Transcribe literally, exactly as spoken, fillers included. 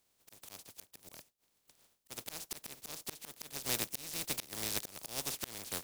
and cost-effective way. For the past decade, Plus DistroKid has made it easy to get your music on all the streaming services.